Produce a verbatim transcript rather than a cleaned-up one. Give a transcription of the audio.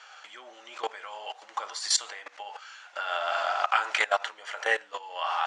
figlio unico, però comunque allo stesso tempo eh, anche l'altro mio fratello ha